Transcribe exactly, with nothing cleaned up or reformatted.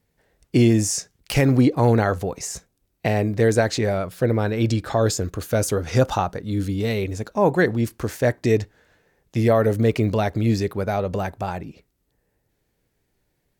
is, can we own our voice? And there's actually a friend of mine, A D Carson, professor of hip hop at U V A. And he's like, oh, great. We've perfected the art of making black music without a black body.